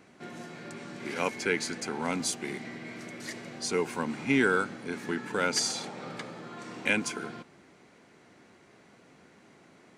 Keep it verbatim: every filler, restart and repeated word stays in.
He up takes it to run speed. So from here, if we press enter,